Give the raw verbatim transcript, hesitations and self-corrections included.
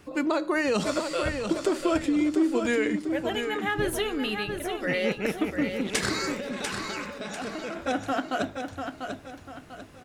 In my grill. In my grill. What the fuck are you people doing? We're letting them have a Zoom meeting. It's over it. It's over it.